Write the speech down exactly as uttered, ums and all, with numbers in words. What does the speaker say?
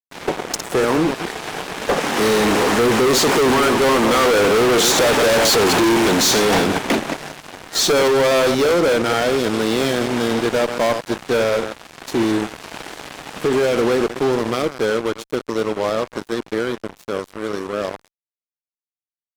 film. And they basically weren't going nowhere. They were stuck axles deep in sand. So uh, Yoda and I and Leanne ended up opted uh, to figure out a way to pull them out there, which took a little while because they buried themselves really well.